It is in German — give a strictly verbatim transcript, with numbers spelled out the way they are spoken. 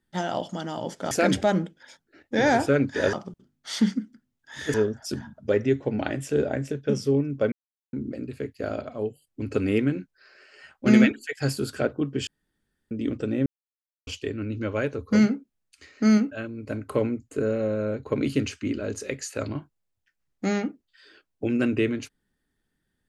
Teil auch meiner Aufgabe. Ganz spannend. Ja. Interessant. Also, also zu, bei dir kommen Einzel, Einzelpersonen, beim im Endeffekt ja auch Unternehmen. Und mhm. im Endeffekt hast du es gerade gut beschrieben, die Unternehmen stehen und nicht mehr weiterkommen. Mhm. Ähm, dann kommt, äh, komme ich ins Spiel als Externer, mhm. um dann dementsprechend